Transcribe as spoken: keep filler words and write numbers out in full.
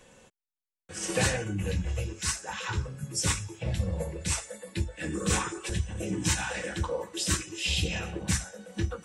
Stand amidst the hounds of hell and rot inside a corpse's shell.